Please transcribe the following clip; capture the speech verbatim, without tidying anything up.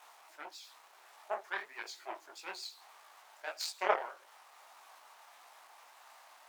conference or previous conferences at store